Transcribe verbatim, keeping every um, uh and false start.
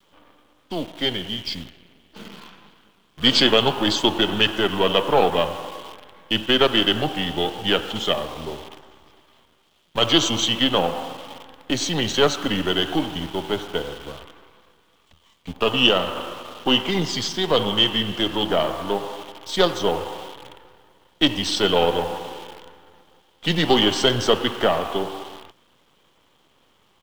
Tu che ne dici? Dicevano questo per metterlo alla prova e per avere motivo di accusarlo. Ma Gesù si chinò e si mise a scrivere col dito per terra. Tuttavia, poiché insistevano nell'interrogarlo, si alzò e disse loro: chi di voi è senza peccato,